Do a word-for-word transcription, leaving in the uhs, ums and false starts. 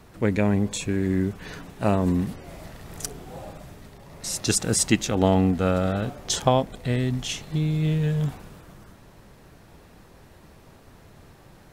We're going to um, just a stitch along the top edge here.